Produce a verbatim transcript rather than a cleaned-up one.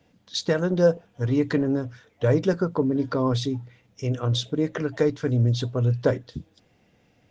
stellende rekeninge, duidelike kommunikasie en aanspreeklikheid van die munisipaliteit.